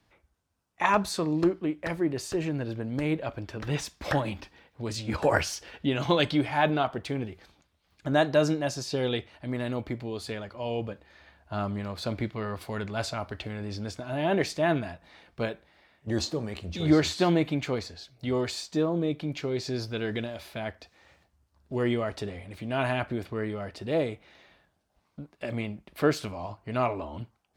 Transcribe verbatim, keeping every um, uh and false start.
absolutely every decision that has been made up until this point was yours. You know, like you had an opportunity. And that doesn't necessarily, I mean, I know people will say like, oh, but, um, you know, some people are afforded less opportunities and this, and I understand that, but you're still making choices. You're still making choices. You're still making choices that are going to affect where you are today. And if you're not happy with where you are today, I mean, first of all, you're not alone.